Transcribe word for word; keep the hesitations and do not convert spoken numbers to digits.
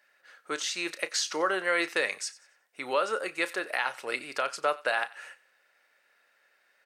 who achieved extraordinary things. He was a gifted athlete. He talks about that.